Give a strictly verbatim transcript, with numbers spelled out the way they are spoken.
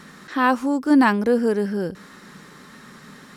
हा हु गोनां रोहो रोहो।